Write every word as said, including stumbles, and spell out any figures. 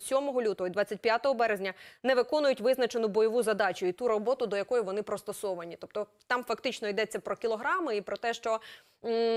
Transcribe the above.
сьомого лютого і двадцять п'ятого березня не виконують визначену бойову задачу і ту роботу, до якої вони пристосовані. Тобто там фактично йдеться про кілограми і про те, що